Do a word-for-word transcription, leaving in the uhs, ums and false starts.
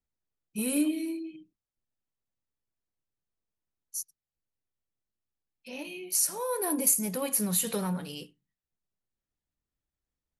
ええええそうなんですね。ドイツの首都なのに。